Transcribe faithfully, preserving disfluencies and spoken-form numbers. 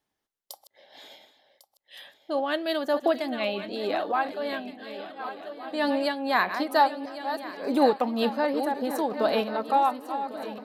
คือว่านไม่รู้จะพูดยังไงดีอะ ว่านก็ยัง ยัง ยังอยากที่จะ อยู่ตรงนี้เพื่อที่จะพิสูจน์ตัวเอง แล้วก็